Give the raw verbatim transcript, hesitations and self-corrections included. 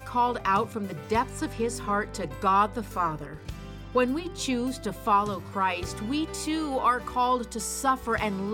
called out from the depths of his heart to God the Father. When we choose to follow Christ, we too are called to suffer and